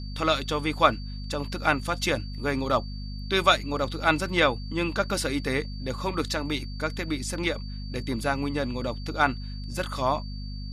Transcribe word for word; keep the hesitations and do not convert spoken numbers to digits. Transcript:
thuận lợi cho vi khuẩn trong thức ăn phát triển gây ngộ độc. Tuy vậy, ngộ độc thức ăn rất nhiều nhưng các cơ sở y tế đều không được trang bị các thiết bị xét nghiệm để tìm ra nguyên nhân ngộ độc thức ăn, rất khó.